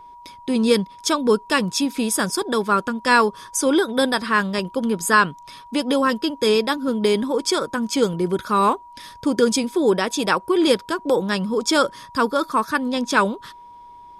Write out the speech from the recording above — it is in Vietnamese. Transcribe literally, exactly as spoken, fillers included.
Tuy nhiên, trong bối cảnh chi phí sản xuất đầu vào tăng cao, số lượng đơn đặt hàng ngành công nghiệp giảm, việc điều hành kinh tế đang hướng đến hỗ trợ tăng trưởng để vượt khó. Thủ tướng Chính phủ đã chỉ đạo quyết liệt các bộ ngành hỗ trợ, tháo gỡ khó khăn nhanh chóng,